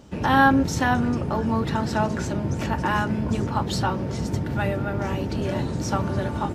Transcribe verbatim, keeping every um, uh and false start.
Um, some old Motown songs, some um, new pop songs, just to provide a variety of songs that are pop.